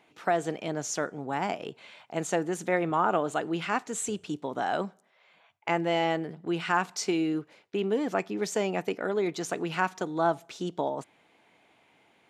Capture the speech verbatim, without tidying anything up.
present in a certain way. And so this very model is like, we have to see people though. And then we have to be moved. Like you were saying, I think earlier, just like we have to love people.